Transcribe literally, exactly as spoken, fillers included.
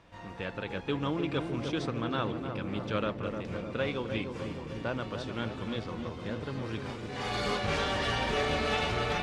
Un teatre que té una única funció setmanal i que en mitja hora pretén entrar i gaudir, tan apassionant com és el del teatre musical.